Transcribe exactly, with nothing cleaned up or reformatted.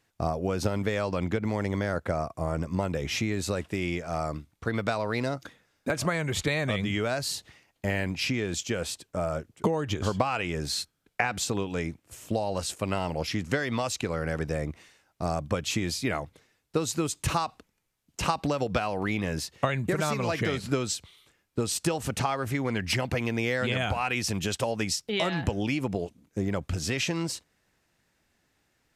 uh, was unveiled on Good Morning America on Monday. She is like the um, prima ballerina. That's my understanding. Of the U S, and she is just uh, gorgeous. Her body is absolutely flawless, phenomenal. She's very muscular and everything, uh, but she is, you know, those those top top level ballerinas. Are in you ever seen like shape. those those those still photography when they're jumping in the air and yeah. their bodies in just all these yeah. unbelievable, you know, positions?